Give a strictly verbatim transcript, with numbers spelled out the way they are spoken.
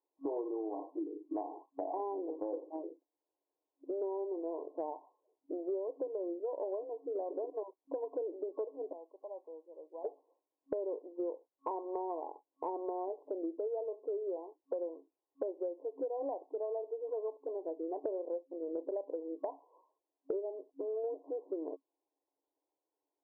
No, ay, no puedo, ay. No, no, no, o sea, yo te lo digo, o bueno, sí, la verdad no, como que de por sentado que para todos era igual, pero yo amaba, amaba Escondite y a lo que iba, pero pues de hecho quiero hablar, quiero hablar de ese juego que me fascina, pero respondiéndote la pregunta, eran muchísimos.